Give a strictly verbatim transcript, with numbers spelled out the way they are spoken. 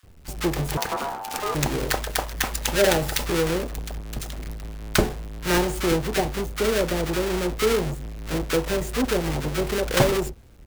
What else, Spirit? Not a spirit. Who got this dead, baby? They ain't no things. They, they can't sleep at night. They're waking up early.